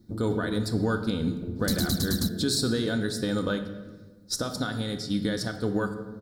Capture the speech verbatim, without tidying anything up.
go right into working right after, just so they understand that like stuff's not handed to you. You guys have to work